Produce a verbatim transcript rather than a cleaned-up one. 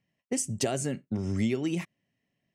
This doesn't really